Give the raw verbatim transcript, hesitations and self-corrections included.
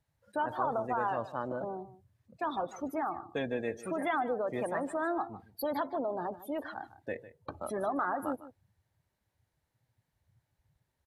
抓炮的话，这个叫啥呢？嗯，正好出酱。对对对，出酱这个铁门栓了，嗯、所以它不能拿锯砍。对，嗯、只能麻子。